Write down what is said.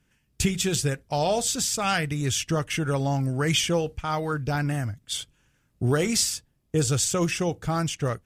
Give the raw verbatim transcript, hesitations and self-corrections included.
teaches that all society is structured along racial power dynamics. Race is a social construct